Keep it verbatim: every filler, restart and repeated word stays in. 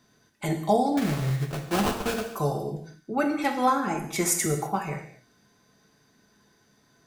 and all knowing that the breastplate of gold wouldn't have lied just to acquire it.